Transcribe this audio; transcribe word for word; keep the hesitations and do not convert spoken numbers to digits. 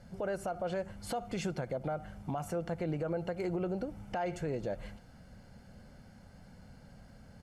পরে চারপাশে soft tissue থাকে, আপনার মাসেল থাকে, লিগামেন্ট থাকে, এগুলো কিন্তু টাইট হয়ে যায়।